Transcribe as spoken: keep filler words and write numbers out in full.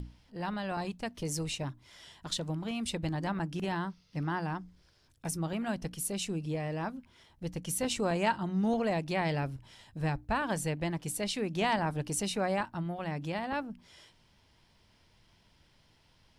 למה לא היית כזושה? עכשיו אומרים שבן אדם מגיע למעלה, אז מראים לו את הכיסא שהוא הגיע אליו, ואת הכיסא שהוא היה אמור להגיע אליו. והפער הזה בין הכיסא שהוא הגיע אליו לכיסא שהוא היה אמור להגיע אליו,